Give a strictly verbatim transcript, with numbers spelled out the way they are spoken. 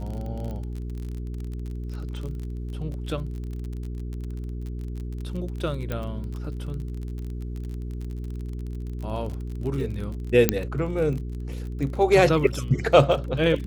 어, 사촌? 청국장? 청국장이랑 사촌? 아, 모르겠네요. 네네. 그러면 포기하시겠습니까? 네,